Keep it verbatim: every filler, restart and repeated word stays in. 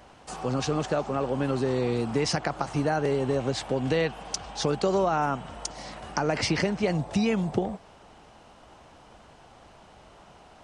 Pues nos hemos quedado con algo menos de, de esa capacidad de, de responder, sobre todo a, a la exigencia en tiempo.